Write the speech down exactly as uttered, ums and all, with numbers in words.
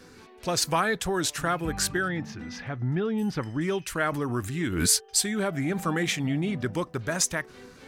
Plus, Viator's travel experiences have millions of real traveler reviews, so you have the information you need to book the best activities.